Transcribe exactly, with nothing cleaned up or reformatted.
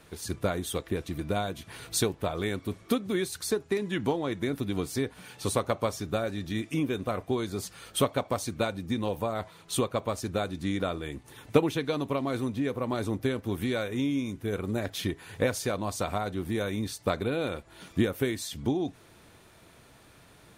Citar aí sua criatividade, seu talento, tudo isso que você tem de bom aí dentro de você, sua capacidade de inventar coisas, sua capacidade de inovar, sua capacidade de ir além. Estamos chegando para mais um dia, para mais um tempo, via internet. Essa é a nossa rádio, via Instagram, via Facebook.